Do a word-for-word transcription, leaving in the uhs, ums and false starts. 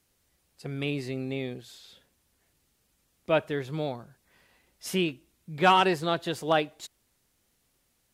It's amazing news. But there's more. See, God is not just light